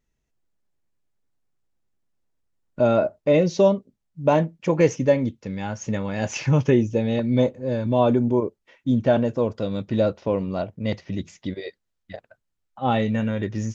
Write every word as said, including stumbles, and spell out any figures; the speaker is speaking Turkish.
Ee, en son ben çok eskiden gittim ya sinemaya, sinemada izlemeye. Me- e, malum bu internet ortamı, platformlar, Netflix gibi. Ya, aynen öyle. Biz